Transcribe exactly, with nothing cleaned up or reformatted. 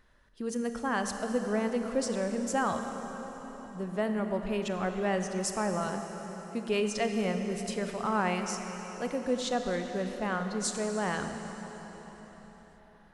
He was in the clasp of the Grand Inquisitor himself, the venerable Pedro Arbuez de Espila, who gazed at him with tearful eyes, like a good shepherd who had found his stray lamb.